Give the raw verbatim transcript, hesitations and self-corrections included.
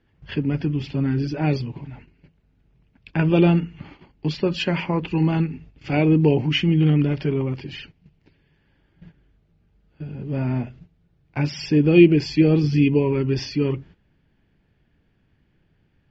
خدمت دوستان عزیز عرض بکنم. اولا استاد شحات رو من فرد باهوشی میدونم در تلاوتش و از صدای بسیار زیبا و بسیار